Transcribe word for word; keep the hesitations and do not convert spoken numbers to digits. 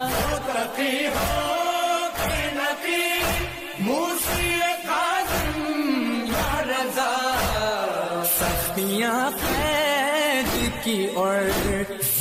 सख्तियां कैद की और